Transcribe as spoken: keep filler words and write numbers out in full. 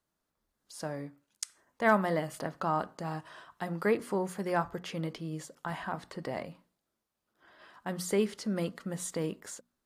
So they're on my list. I've got, uh, I'm grateful for the opportunities I have today. I'm safe to make mistakes